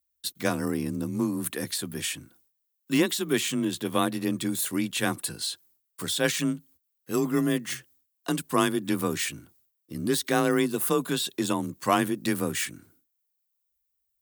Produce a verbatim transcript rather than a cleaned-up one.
gallery in the moved exhibition. The exhibition is divided into three chapters: procession, pilgrimage, and private devotion. In this gallery, the focus is on private devotion.